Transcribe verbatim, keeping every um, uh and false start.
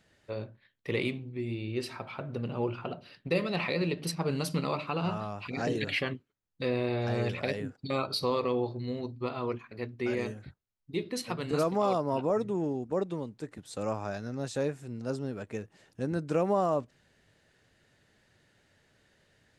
تلاقيه بيسحب حد من اول حلقه. دايما الحاجات اللي بتسحب الناس من اول حلقه اه، حاجات ايوه، الاكشن، آه ايوه، الحاجات اللي ايوه، فيها اثاره وغموض بقى والحاجات دي ايوه. دي بتسحب الناس من اول الدراما ما حلقه. برضو برضو منطقي بصراحة، يعني انا شايف ان لازم يبقى كده، لان الدراما